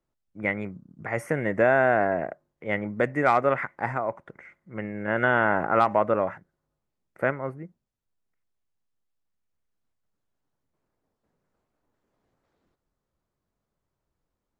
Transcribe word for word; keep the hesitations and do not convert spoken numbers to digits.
يعني بحس ان ده يعني بدي العضلة حقها اكتر من ان انا العب عضلة واحدة. فاهم قصدي؟